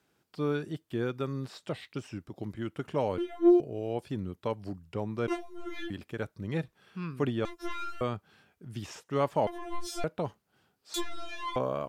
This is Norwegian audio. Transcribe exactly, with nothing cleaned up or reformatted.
ikke den største supercomputer klarer å finne ut av hvordan det hvilke retninger. Mm. Fordi at uh, hvis du er faglært da, så uh,